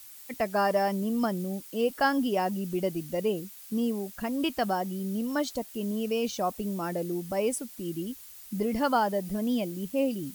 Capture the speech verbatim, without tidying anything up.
ಹೋರಾಟಗಾರ ನಿಮ್ಮನ್ನು ಏಕಾಂಗಿಯಾಗಿ ಬಿಡದಿದ್ದರೆ, ನೀವು ಖಂಡಿತವಾಗಿ ನಿಮ್ಮಷ್ಟಕ್ಕೆ ನೀವೇ ಶಾಪಿಂಗ್ ಮಾಡಲು ಬಯಸುತ್ತೀರಿ ದೃಢವಾದ ಧ್ವನಿಯಲ್ಲಿ ಹೇಳಿ.